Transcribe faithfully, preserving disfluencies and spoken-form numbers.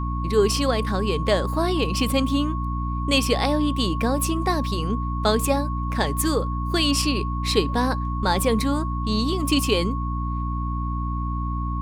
入世外桃源的花园式餐厅，内设 L E D 高清大屏，包厢、卡座、会议室、水吧、麻将桌一应俱全。